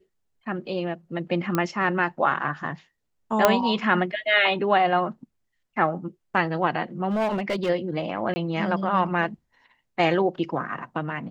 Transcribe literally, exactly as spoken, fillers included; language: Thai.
ทำเองแบบมันเป็นธรรมชาติมากกว่าอะค่ะอ๋แล้ววิธีอทำมันก็ง่ายด้วยแล้วแถวต่างจังหวัดอะมะม่วงมันก็เยอะอยู่แล้วอะไรเงี้อืยเราก็เอามาม แปรรูปดีกว่าประมาณ